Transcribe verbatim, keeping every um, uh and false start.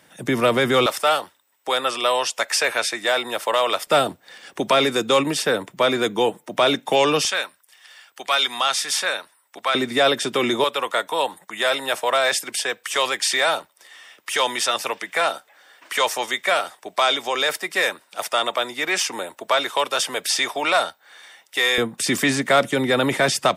Επιβραβεύει όλα αυτά που ένας λαός τα ξέχασε για άλλη μια φορά όλα αυτά, που πάλι δεν τόλμησε, που πάλι, δεν κο, που πάλι κόλωσε, που πάλι μάσησε, που πάλι διάλεξε το λιγότερο κακό, που για άλλη μια φορά έστριψε πιο δεξιά, πιο μισανθρωπικά, πιο φοβικά, που πάλι βολεύτηκε. Αυτά να πανηγυρίσουμε, που πάλι χόρτασε με ψίχουλα και ψηφίζει κάποιον για να μην χάσει τα